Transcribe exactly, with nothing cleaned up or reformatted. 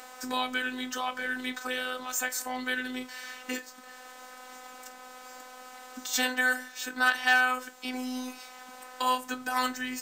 Bar better than me, draw better than me, play my saxophone better than me. It, gender should not have any of the boundaries